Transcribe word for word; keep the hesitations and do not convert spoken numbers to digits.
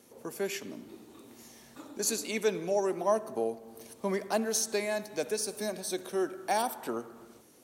for fishermen. This is even more remarkable when we understand that this event has occurred after